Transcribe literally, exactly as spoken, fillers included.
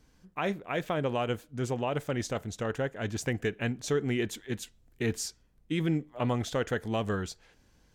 I I find a lot of there's a lot of funny stuff in Star Trek. I just think that, and certainly it's it's it's even among Star Trek lovers,